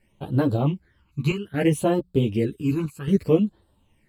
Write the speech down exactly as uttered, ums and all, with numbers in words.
ᱱᱟᱜᱟᱢ ᱜᱮᱞ ᱟᱨᱮ ᱥᱟᱭ ᱯᱮ ᱜᱮᱞ ᱤᱨᱟᱹᱞ ᱥᱟᱹᱦᱤᱛ ᱠᱷᱚᱱ